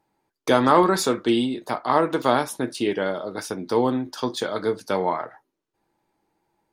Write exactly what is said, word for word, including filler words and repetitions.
Gan amhras ar bith tá ard a mheas na tíre agus an domhain tuilte agaibh dá bharr.